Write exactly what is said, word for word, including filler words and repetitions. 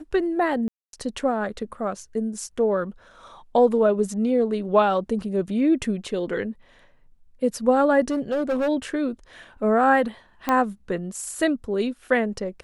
been madness to try to cross in the storm, although I was nearly wild thinking of you two children. It's well I didn't know the whole truth, or I'd have been simply frantic.